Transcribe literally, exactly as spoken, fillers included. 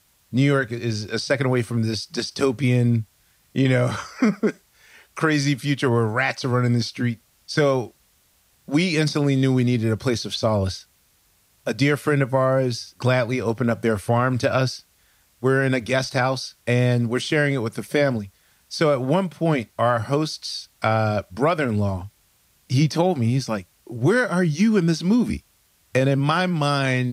New York is a second away from this dystopian, you know, crazy future where rats are running the street. So we instantly knew we needed a place of solace. A dear friend of ours gladly opened up their farm to us. We're in a guest house and we're sharing it with the family. So at one point, our host's uh, brother-in-law, he told me, he's like, where are you in this movie? And in my mind,